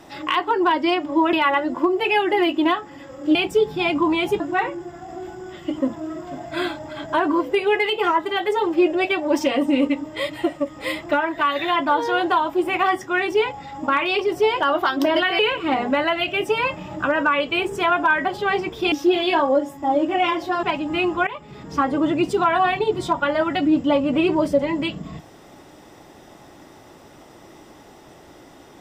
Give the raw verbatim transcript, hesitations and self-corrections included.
এখন বাজে ভোর আর আমি ঘুম থেকে উঠে দেখি না লেচি খেয়ে ঘুমিয়েছি আর ঘুম থেকে উঠে দেখি হাতে হাতে সব ভিড় মেখে বসে আছে কারণ কালকে রাত দশটা পর্যন্ত অফিসে কাজ করেছে, বাড়ি এসেছে, মেলা দেখে হ্যাঁ মেলা দেখেছে, আমরা বাড়িতে এসেছি আবার বারোটার সময় এসে খেয়েছি। এই অবস্থা এখানে আসো প্যাকিং ট্যাকিং করে সাজুগুজু কিছু করা হয়নি, তো সকালে উঠে ভিড় লাগিয়ে দেখি বসে দেখ